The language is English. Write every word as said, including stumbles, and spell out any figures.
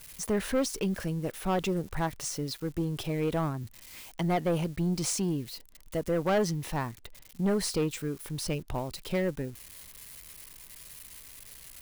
It's their first inkling that fraudulent practices were being carried on, and that they had been deceived, that there was, in fact, no stage route from Saint Paul to Caribou.